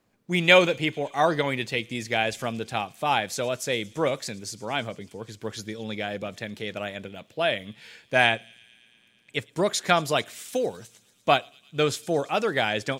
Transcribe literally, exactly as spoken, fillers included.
we know that people are going to take these guys from the top five. So let's say Brooks, and this is where I'm hoping for, because Brooks is the only guy above ten K that I ended up playing, that if Brooks comes like fourth, but those four other guys don't